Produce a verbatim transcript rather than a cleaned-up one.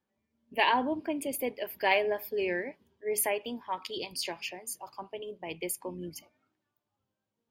The album consisted of Guy Lafleur reciting hockey instructions accompanied by disco music.